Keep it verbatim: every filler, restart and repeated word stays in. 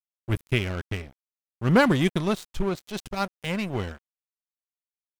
with K R K M. Remember, you can listen to us just about anywhere.